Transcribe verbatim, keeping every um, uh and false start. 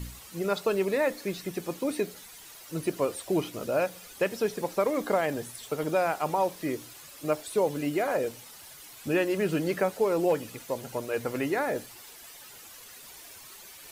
ни на что не влияет, физически, типа, тусит, ну, типа, скучно, да? Ты описываешь, типа, вторую крайность, что когда Амалфи на все влияет, но я не вижу никакой логики в том, как он на это влияет,